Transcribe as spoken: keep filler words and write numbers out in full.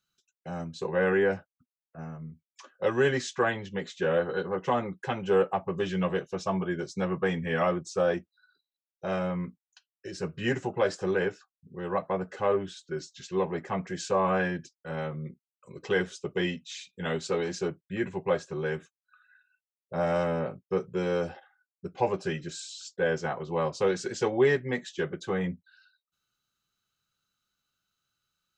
um, sort of area. Um, a really strange mixture. If I try and conjure up a vision of it for somebody that's never been here, I would say um, it's a beautiful place to live. We're up by the coast. There's just a lovely countryside, um, on the cliffs, the beach, you know, so it's a beautiful place to live. Uh, but the the poverty just stares out as well. So it's it's a weird mixture between